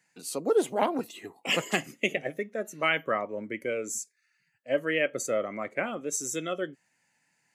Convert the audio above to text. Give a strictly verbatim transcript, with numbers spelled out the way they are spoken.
So what is wrong with you? I think that's my problem, because every episode I'm like, oh, this is another